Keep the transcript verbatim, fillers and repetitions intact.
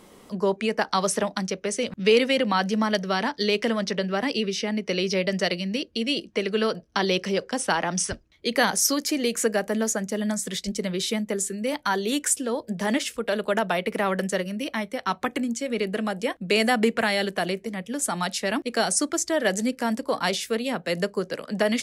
గోప్యత అవసరం అని చెప్పేసి వేరువేరు మాధ్యమాల ద్వారా లేఖలు ఉంచడం ద్వారా ఈ విషయాన్ని తెలియజేయడం జరిగింది. ఇది తెలుగులో ఆ లేఖ యొక్క సారాంశం. ఇక సూచి లీక్స్ గతంలో సంచలనం సృష్టించిన విషయం తెలిసిందే. ఆ లీక్స్ లో ధనుష్ ఫోటోలు కూడా బయటకు రావడం జరిగింది. అయితే అప్పటి నుంచే వీరిద్దరి మధ్య భేదాభిప్రాయాలు తలెత్తినట్లు సమాచారం. ఇక సూపర్ స్టార్ రజనీకాంత్ కు ఐశ్వర్య పెద్ద కూతురు, ధనుష్